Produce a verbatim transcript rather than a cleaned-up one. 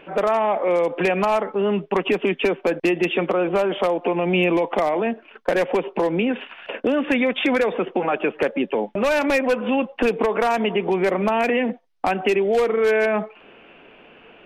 Era plenar în procesul acesta de decentralizare și autonomie locale, care a fost promis. Însă eu ce vreau să spun în acest capitol? Noi am mai văzut programe de guvernare anterior